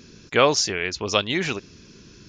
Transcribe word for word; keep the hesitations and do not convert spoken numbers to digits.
Girls Series was unusually